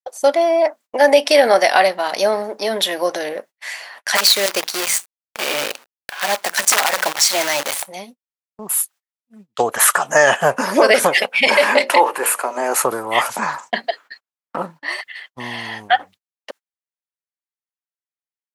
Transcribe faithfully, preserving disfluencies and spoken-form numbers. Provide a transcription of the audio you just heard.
それができるのであれば、よんよんじゅうごドル回収でき、えー、払った価値はあるかもしれないですね。どうですかね。そうですね。どうですかね、それは。うん